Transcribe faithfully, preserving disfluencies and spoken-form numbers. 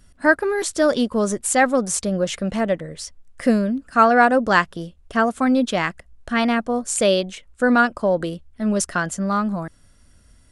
Herkimer still equals its several distinguished competitors: Coon, Colorado Blackie, California Jack, Pineapple, Sage, Vermont Colby, and Wisconsin Longhorn.